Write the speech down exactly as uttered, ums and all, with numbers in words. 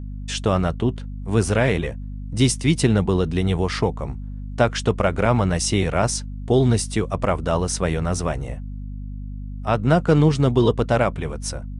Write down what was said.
Что она тут, в Израиле, действительно было для него шоком, так что программа на сей раз полностью оправдала свое название. Однако нужно было поторапливаться,